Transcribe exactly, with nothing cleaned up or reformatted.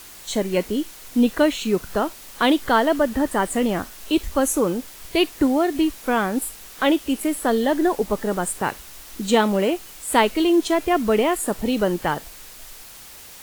शर्यती, निकषयुक्त आणि कालबद्ध चाचण्या इथपासून ते टूअर दी फ्रान्स आणि तिचे संलग्न उपक्रम असतात, ज्यामुळे सायकलिंगच्या त्या बड्या सफरी बनतात.